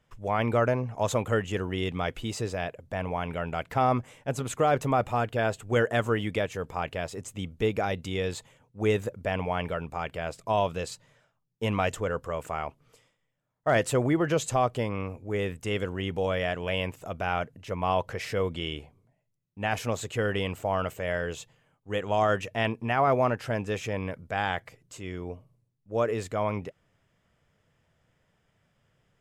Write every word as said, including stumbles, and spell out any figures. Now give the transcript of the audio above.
Weingarten. Also encourage you to read my pieces at ben weingarten dot com and subscribe to my podcast wherever you get your podcasts. It's the Big Ideas with Ben Weingarten podcast. All of this in my Twitter profile. All right, so we were just talking with David Reboy at length about Jamal Khashoggi, national security and foreign affairs writ large, and now I want to transition back to what is going to